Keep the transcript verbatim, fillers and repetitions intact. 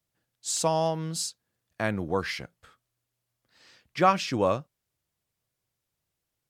psalms, and worship. Joshua